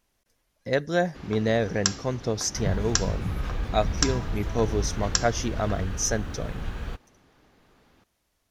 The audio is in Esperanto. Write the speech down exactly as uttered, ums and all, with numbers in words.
Eble mi ne renkontos tian urbon, al kiu mi povus malkaŝi amajn sentojn.